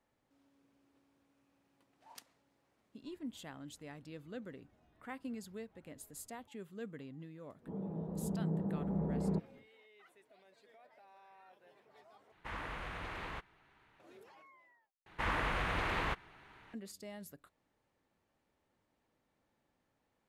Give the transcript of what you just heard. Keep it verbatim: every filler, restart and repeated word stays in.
He even challenged the idea of liberty, cracking his whip against the Statue of Liberty in New York, a stunt that got him arrested. Understands the